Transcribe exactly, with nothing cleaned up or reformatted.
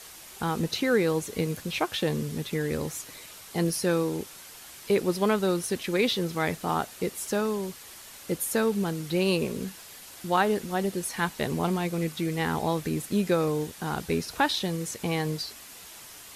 uh, materials in construction materials. And so it was one of those situations where I thought, it's so, it's so mundane. Why did, why did this happen? What am I going to do now? All of these ego uh, based questions. And